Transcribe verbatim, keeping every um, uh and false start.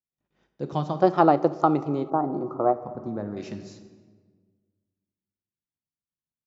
The consultant highlighted some missing data and incorrect property valuations.